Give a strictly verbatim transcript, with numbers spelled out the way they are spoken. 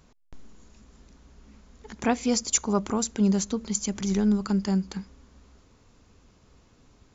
отправь весточку вопрос по недоступности определенного контента